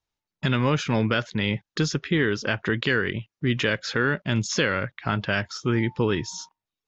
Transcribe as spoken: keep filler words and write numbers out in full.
An emotional Bethany disappears after Gary rejects her and Sarah contacts the police.